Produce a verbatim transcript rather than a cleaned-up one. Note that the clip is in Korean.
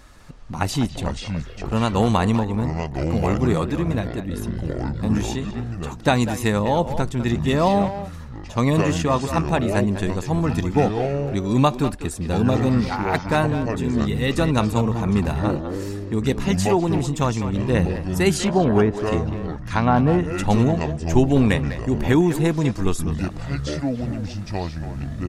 맛이 있죠. 맛이 있죠. 그러나 너무 많이 먹으면 너무 많이 얼굴에 여드름이 날 때도 있습니다. 현주씨 적당히 드세요. 부탁 좀 드릴게요. 정현주씨하고 삼팔이사님 저희가 선물 드리고 그리고 음악도 듣겠습니다. 음악은 약간 좀 예전 감성으로 갑니다. 요게 팔칠오구님 신청하신 곡인데 세시봉 오에스티예요. 강하늘, 정우, 조봉래 요 배우 세 분이 불렀습니다. 팔칠오구님 신청하신 곡인데